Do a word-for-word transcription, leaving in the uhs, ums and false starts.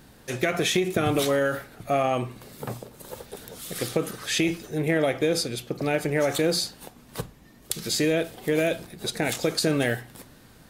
I've got the sheath down to where um, I can put the sheath in here like this. I just put the knife in here like this. You can see that? Hear that? It just kind of clicks in there.